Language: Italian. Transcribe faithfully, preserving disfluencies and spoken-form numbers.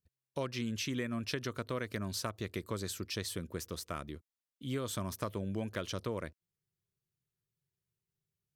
Oggi in Cile non c'è giocatore che non sappia che cosa è successo in questo stadio. Io sono stato un buon calciatore.